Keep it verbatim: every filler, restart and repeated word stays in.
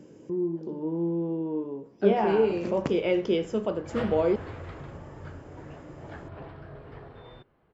Ooh. Ooh. Yeah. Okay. Okay. And okay. So for the two boys,